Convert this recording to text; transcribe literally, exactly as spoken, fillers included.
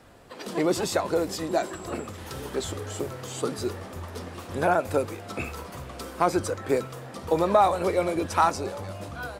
你们是小颗的鸡蛋，跟笋笋笋子，你看它很特别，它是整片。我们骂完会用那个叉子，有没有？